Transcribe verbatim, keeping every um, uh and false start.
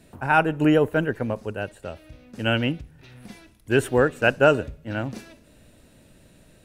How did Leo Fender come up with that stuff? You know what I mean? This works, that doesn't, you know?